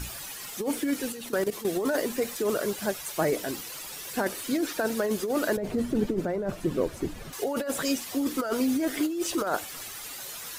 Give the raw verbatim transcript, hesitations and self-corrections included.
So fühlte sich meine Corona-Infektion an Tag zwei an. Tag vier stand mein Sohn an der Kiste mit den Weihnachtsgewürzen. »Oh, das riecht gut, Mami, hier riech mal!«